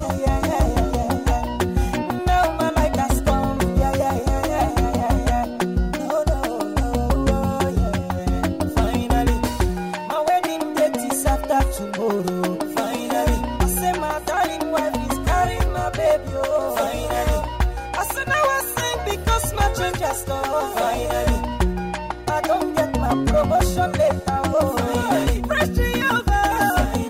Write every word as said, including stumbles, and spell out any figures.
yeah, yeah, yeah, yeah. Now my light has come, yeah, yeah, yeah, yeah, yeah, yeah. No, no, no, oh, yeah. Finally, my wedding date is after tomorrow. Finally, I say my darling wife is carrying my baby. Oh, finally, I said now I sing because my change has come. Finally, I don't get my promotion later. Oh, finally, fresh Jehovah.